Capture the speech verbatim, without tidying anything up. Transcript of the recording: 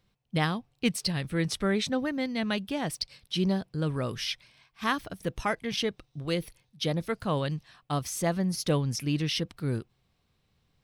Now, it's time for Inspirational Women and my guest, Gina LaRoche, half of the partnership with Jennifer Cohen of Seven Stones Leadership Group.